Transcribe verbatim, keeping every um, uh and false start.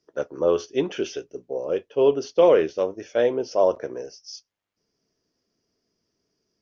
that most interested the boy told the stories of the famous alchemists.